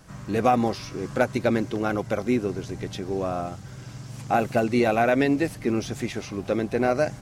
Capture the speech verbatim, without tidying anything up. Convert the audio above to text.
Levamos eh, prácticamente un ano perdido desde que chegou a, a alcaldía Lara Méndez, que non se fixo absolutamente nada.